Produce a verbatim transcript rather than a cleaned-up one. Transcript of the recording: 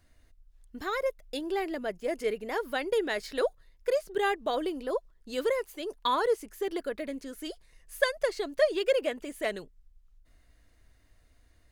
భారత్, ఇంగ్లాండ్ల మధ్య జరిగిన వన్డే మ్యాచ్లో క్రిస్ బ్రాడ్ బౌలింగ్లో యువరాజ్ సింగ్ ఆరు సిక్సర్లు కొట్టడం చూసి సంతోషంతో ఎగిరి గంతేసాను.